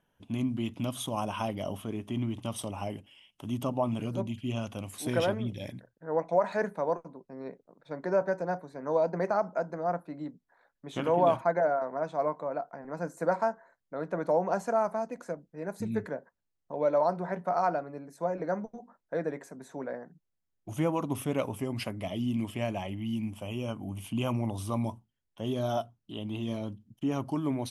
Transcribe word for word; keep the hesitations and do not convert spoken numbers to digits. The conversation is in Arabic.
اتنين بيتنافسوا على حاجة او فرقتين بيتنافسوا على حاجة. فدي طبعا الرياضة دي بالظبط. فيها تنافسية وكمان شديدة يعني. هو الحوار حرفة برضه يعني، عشان كده فيها تنافس يعني، هو قد ما يتعب قد ما يعرف يجيب. مش اللي كده هو كده. حاجة ملهاش علاقة، لا يعني مثلا السباحة لو انت بتعوم أسرع فهتكسب، هي نفس مم. الفكرة. هو لو عنده حرفة أعلى من السواق اللي جنبه هيقدر يكسب بسهولة يعني. وفيها برضه فرق وفيها مشجعين وفيها لاعبين، فهي وليها منظمة. فهي يعني هي فيها كل